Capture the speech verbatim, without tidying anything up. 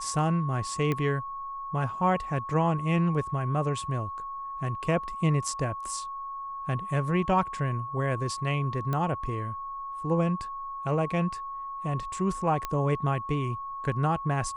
Son, my Saviour, my heart had drawn in with my mother's milk, and kept in its depths, and every doctrine where this name did not appear, fluent, elegant, and truth-like though it might be, could not master